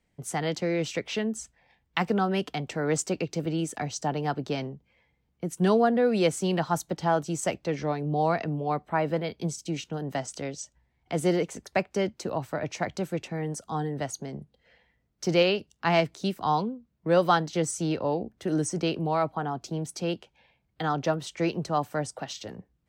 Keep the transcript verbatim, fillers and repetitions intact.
and sanitary restrictions, economic and touristic activities are starting up again. It's no wonder we are seeing the hospitality sector drawing more and more private and institutional investors, as it is expected to offer attractive returns on investment. Today, I have Keith Ong, RealVantage's C E O, to elucidate more upon our team's take, and I'll jump straight into our first question.